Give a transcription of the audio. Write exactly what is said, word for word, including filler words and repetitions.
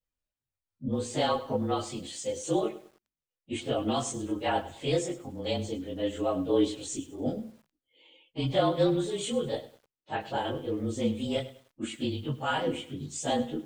no céu como nosso intercessor. Isto é o nosso advogado de defesa, como lemos em primeiro João dois, versículo um. Então, ele nos ajuda. Está claro, ele nos envia o Espírito Pai, o Espírito Santo,